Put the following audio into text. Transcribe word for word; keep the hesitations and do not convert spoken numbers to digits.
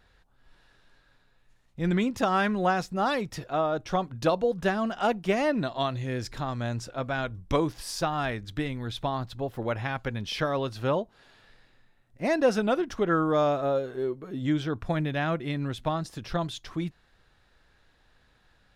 In the meantime, last night, uh, Trump doubled down again on his comments about both sides being responsible for what happened in Charlottesville. And as another Twitter uh, uh, user pointed out in response to Trump's tweet,